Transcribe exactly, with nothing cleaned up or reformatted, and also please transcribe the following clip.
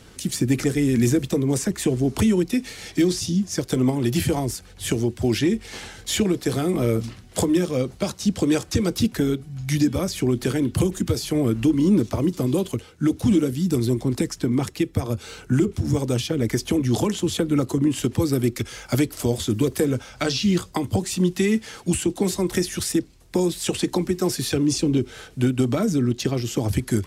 C'est d'éclairer les habitants de Moissac sur vos priorités et aussi certainement les différences sur vos projets sur le terrain. Euh, première partie, première thématique euh, du débat sur le terrain, une préoccupation euh, domine parmi tant d'autres, le coût de la vie dans un contexte marqué par le pouvoir d'achat. La question du rôle social de la commune se pose avec, avec force. Doit-elle agir en proximité ou se concentrer sur ses sur ses compétences et ses missions de, de, de base? Le tirage au sort a fait que